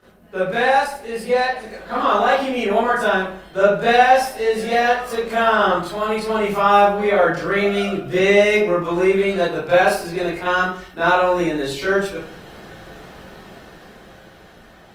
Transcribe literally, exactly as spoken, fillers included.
The best is yet to come. Come on, like you mean, one more time. The best is yet to come. twenty twenty-five, we are dreaming big. We're believing that the best is going to come, not only in this church, but